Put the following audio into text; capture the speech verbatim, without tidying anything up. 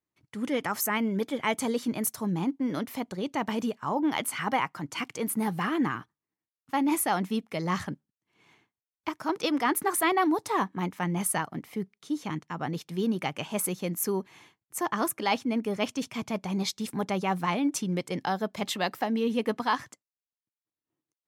dudelt auf seinen mittelalterlichen Instrumenten und verdreht dabei die Augen, als habe er Kontakt ins Nirvana. Vanessa und Wiebke lachen. Er kommt eben ganz nach seiner Mutter, meint Vanessa und fügt kichernd, aber nicht weniger gehässig hinzu. Zur ausgleichenden Gerechtigkeit hat deine Stiefmutter ja Valentin mit in eure Patchwork-Familie gebracht.